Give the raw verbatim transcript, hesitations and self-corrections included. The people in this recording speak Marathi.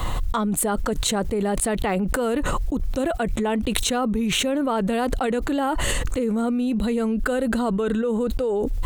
आमचा कच्च्या तेलाचा टँकर उत्तर अटलांटिकच्या भीषण वादळात अडकला तेव्हा मी भयंकर घाबरलो होतो.